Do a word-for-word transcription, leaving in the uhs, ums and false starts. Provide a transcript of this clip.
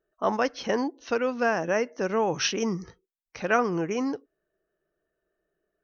Han var kjent for å være et råskinn, kranglin